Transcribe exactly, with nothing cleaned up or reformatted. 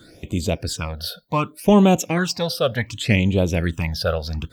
these episodes. But formats are still subject to change as everything settles into